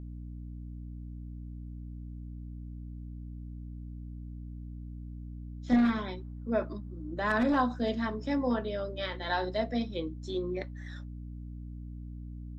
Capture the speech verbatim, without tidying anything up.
ใช่แบบอื้อหือดาวที่เราเคยทำแค่โมเดลไงแต่เราจะได้ไปเห็นจริงเนี่ย